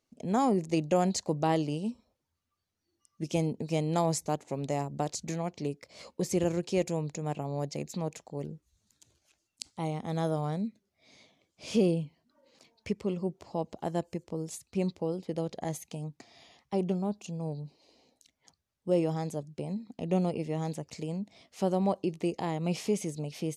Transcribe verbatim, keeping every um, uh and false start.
Now, if they don't kubali, we can we can now start from there. But do not like usirarukie tu mtu mara moja. It's not cool. Aya, another one. Hey, people who pop other people's pimples without asking. I do not know where your hands have been. I don't know if your hands are clean. Furthermore, if they are, my face is my face.